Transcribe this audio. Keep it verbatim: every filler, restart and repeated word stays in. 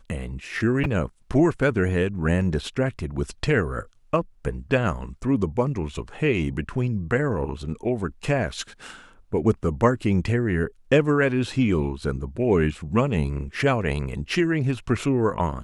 And sure enough, poor Featherhead ran distracted with terror up and down through the bundles of hay, between barrels and over casks, but with the barking terrier ever at his heels and the boys running, shouting, and cheering his pursuer on.